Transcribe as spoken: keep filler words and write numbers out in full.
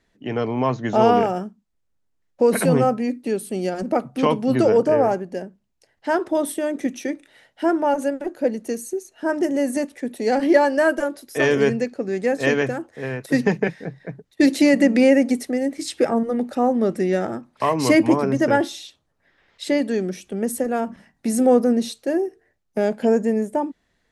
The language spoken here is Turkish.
İnanılmaz güzel oluyor. Aa, porsiyonlar büyük diyorsun yani. Bak burada, Çok burada güzel, o da evet. var bir de. Hem porsiyon küçük, hem malzeme kalitesiz, hem de lezzet kötü ya. Yani nereden tutsan Evet, elinde kalıyor evet, gerçekten. evet. Türk, Türkiye'de bir yere gitmenin hiçbir anlamı kalmadı ya. Almadı Şey peki bir de ben maalesef. ş- şey duymuştum. Mesela bizim oradan işte e, Karadeniz'den